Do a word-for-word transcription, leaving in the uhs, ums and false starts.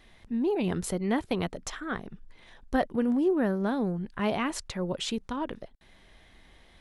Miriam said nothing at the time, but when we were alone, I asked her what she thought of it.